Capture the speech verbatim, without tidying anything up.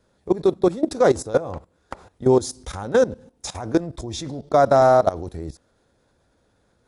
여기 또, 또 힌트가 있어요. 요 단은 작은 도시국가다라고 돼 있어요.